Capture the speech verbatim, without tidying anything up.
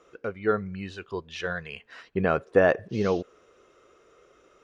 of your musical journey, you know, that, you know,